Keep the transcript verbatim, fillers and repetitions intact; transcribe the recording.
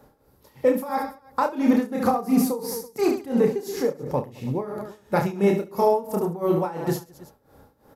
In fact, I believe it is because he's so steeped in the history of the publishing work that he made the call for the worldwide distribution.